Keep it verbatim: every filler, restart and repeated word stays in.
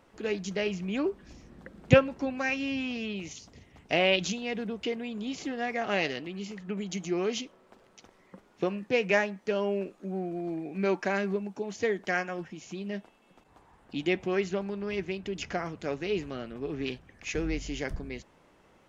aí de dez mil. Tamo com mais é, dinheiro do que no início, né, galera? No início do vídeo de hoje. Vamos pegar, então, o, o meu carro e vamos consertar na oficina. E depois vamos no evento de carro, talvez, mano. Vou ver. Deixa eu ver se já começou.